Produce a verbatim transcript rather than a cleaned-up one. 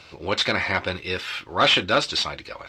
What's going to happen if Russia does decide to go in?